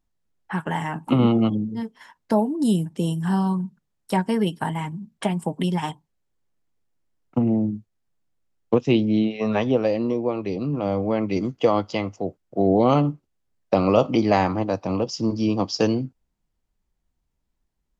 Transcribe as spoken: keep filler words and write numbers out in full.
hoặc là cũng Ừm, tốn nhiều tiền hơn cho cái việc gọi là trang phục đi làm. ừm. Ủa thì nãy giờ là em nêu quan điểm là quan điểm cho trang phục của tầng lớp đi làm hay là tầng lớp sinh viên học sinh?